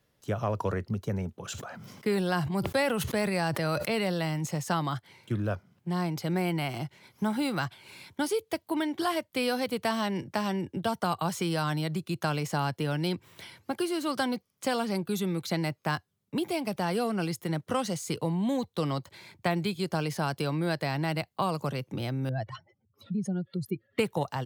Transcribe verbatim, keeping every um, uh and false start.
ja algoritmit ja niin poispäin. Kyllä, mutta perusperiaate on edelleen se sama. Kyllä. Näin se menee. No hyvä. No sitten kun me nyt lähdettiin jo heti tähän, tähän data-asiaan ja digitalisaatioon, niin mä kysyn sulta nyt sellaisen kysymyksen, että mitenkä tämä journalistinen prosessi on muuttunut tämän digitalisaation myötä ja näiden algoritmien myötä? Niin sanotusti tekoäly.